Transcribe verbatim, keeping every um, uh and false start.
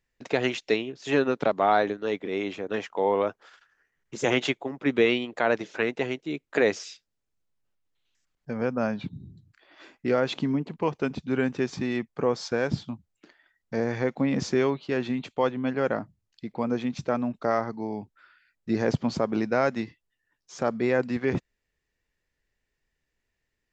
que a gente tem, seja no trabalho, na igreja, na escola. E se a gente cumpre bem em cara de frente, a gente cresce. É verdade. E eu acho que muito importante durante esse processo é reconhecer o que a gente pode melhorar. E quando a gente está num cargo de responsabilidade, saber advertir